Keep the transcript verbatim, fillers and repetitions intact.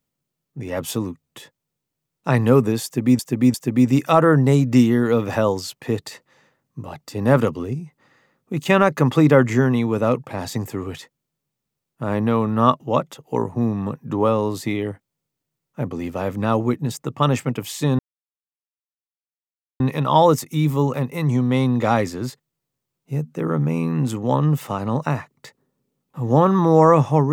the absolute. I know this to be to be to be the utter nadir of hell's pit, but inevitably, we cannot complete our journey without passing through it. I know not what or whom dwells here. I believe I have now witnessed the punishment of sin in all its evil and inhumane guises, yet there remains one final act, one more horrific